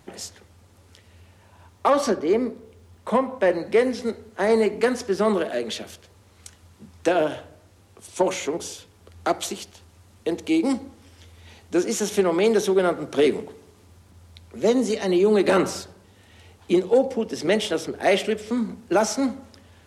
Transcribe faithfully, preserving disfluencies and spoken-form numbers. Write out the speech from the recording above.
ist. Außerdem kommt bei den Gänsen eine ganz besondere Eigenschaft der Forschungsabsicht entgegen. Das ist das Phänomen der sogenannten Prägung. Wenn Sie eine junge Gans in Obhut des Menschen aus dem Ei schlüpfen lassen,